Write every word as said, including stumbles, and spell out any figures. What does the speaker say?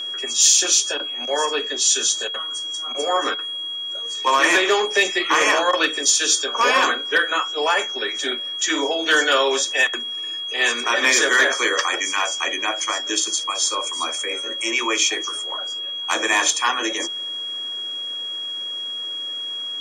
consistent, morally consistent Mormon. Well, if they don't think that you're a morally consistent Mormon, they're not likely to, to hold their nose and and. I made it very that. clear. I do not. I do not try and distance myself from my faith in any way, shape, or form. I've been asked time and again.